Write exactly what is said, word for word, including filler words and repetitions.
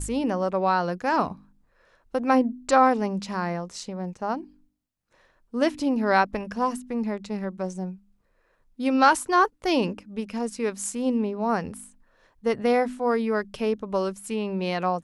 seen a little while ago. But my darling child," she went on, lifting her up and clasping her to her bosom, "you must not think, because you have seen me once, that therefore you are capable of seeing me at all